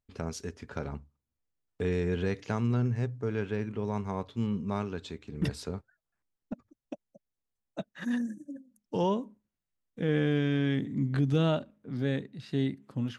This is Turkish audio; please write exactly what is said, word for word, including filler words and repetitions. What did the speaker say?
Bir tanesi Eti Karam. Ee, reklamların hep böyle regl olan hatunlarla çekilmesi. O eee, gıda ve şey konuşma